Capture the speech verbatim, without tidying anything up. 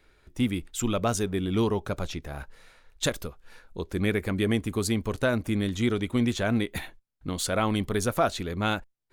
sulla base delle loro capacità. Certo, ottenere cambiamenti così importanti nel giro di quindici anni non sarà un'impresa facile, ma